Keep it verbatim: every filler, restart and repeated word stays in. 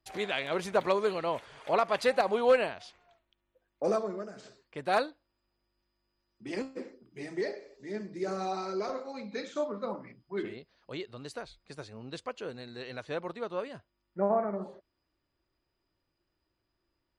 Pidan, a ver si te aplauden o no. Hola, Pacheta, muy buenas. Hola, muy buenas. ¿Qué tal? Bien, bien, bien. Bien, día largo, intenso, pero estamos bien. Muy sí. bien. Oye, ¿dónde estás? ¿Qué estás? ¿En un despacho? ¿En, el, en la Ciudad Deportiva todavía? No, no, no.